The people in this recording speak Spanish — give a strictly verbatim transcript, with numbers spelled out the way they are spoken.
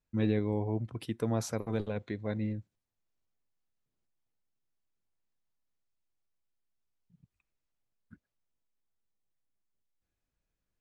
Me llegó un poquito más tarde la epifanía.